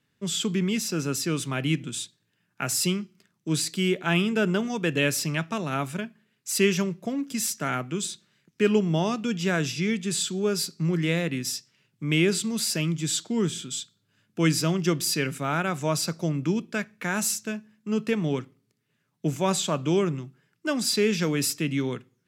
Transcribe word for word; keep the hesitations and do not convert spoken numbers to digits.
submissas a seus maridos. Assim, os que ainda não obedecem à palavra sejam conquistados pelo modo de agir de suas mulheres, mesmo sem discursos, pois hão de observar a vossa conduta casta no temor. O vosso adorno não seja o exterior,